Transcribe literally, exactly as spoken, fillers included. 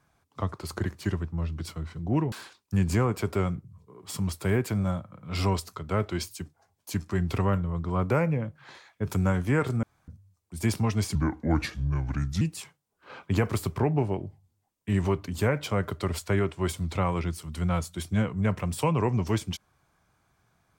как-то скорректировать, может быть, свою фигуру. Не делать это самостоятельно жестко, да, то есть типа, типа интервального голодания. Это, наверное, здесь можно себе очень навредить. Я просто пробовал. И вот я человек, который встает в восемь утра, ложится в двенадцать. То есть у меня, у меня прям сон ровно в восемь часов.